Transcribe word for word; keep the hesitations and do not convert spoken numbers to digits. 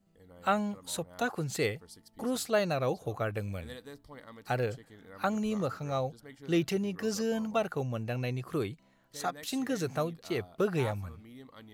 आं सप्ता खुनसे क्रुज लाइनाराव हगारदोंमोन आरो आंनि मोखांआव लैथोनि गोजोन बारखौ मोनदांनायनिख्रुइ साबसिन गोजोनथाव जेबो गैयामोन।